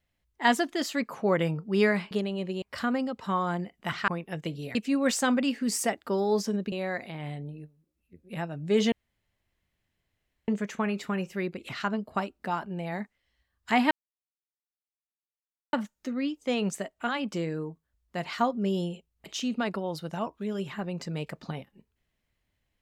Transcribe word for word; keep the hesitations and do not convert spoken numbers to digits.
As of this recording, we are beginning the coming upon the high point of the year. If you were somebody who set goals in the year and you, you have a vision for twenty twenty-three, but you haven't quite gotten there, I have, have three things that I do that help me achieve my goals without really having to make a plan.